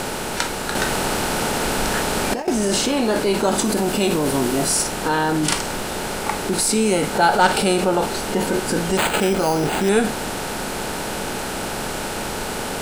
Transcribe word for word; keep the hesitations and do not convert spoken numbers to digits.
Guys, it's a shame that they've got two different cables on this. Um, you see it, that, that cable looks different to this cable on here.